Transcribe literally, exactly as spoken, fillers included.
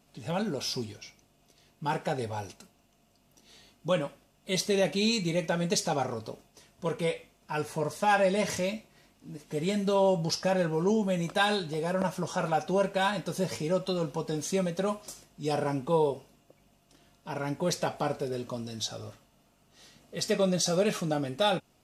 utilizaban los suyos, marca DeWalt. Bueno, este de aquí directamente estaba roto, porque al forzar el eje, queriendo buscar el volumen y tal, llegaron a aflojar la tuerca, entonces giró todo el potenciómetro y arrancó, arrancó esta parte del condensador. Este condensador es fundamental.